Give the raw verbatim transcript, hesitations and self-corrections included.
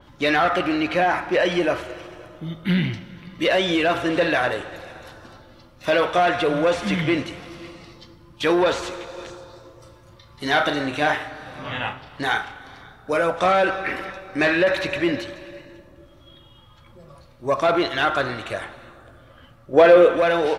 ينعقد النكاح بأي لفظ بأي لفظ دل عليه. فلو قال جوزتك بنتي جوزتك ينعقد النكاح؟ نعم. نعم. ولو قال ملكتك بنتي وقبل انعقد النكاح. ولو, ولو